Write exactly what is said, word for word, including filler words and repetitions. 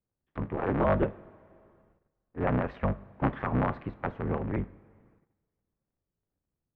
Tantôt allemande, la nation, contrairement à ce qui se passe aujourd'hui.